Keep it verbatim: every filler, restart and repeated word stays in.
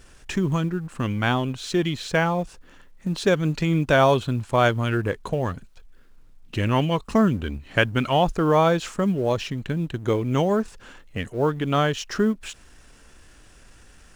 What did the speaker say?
two hundred from Mound City south, and seventeen thousand five hundred at Corinth. General McClernand had been authorized from Washington to go north and organize troops